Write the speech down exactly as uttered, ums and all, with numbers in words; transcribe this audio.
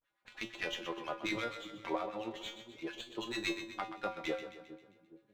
fitxes normatives, plànols i estudi d'impacte ambiental.